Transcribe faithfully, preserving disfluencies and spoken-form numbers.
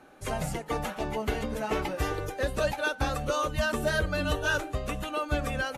Estoy tratando de hacerme notar y tú no me miras.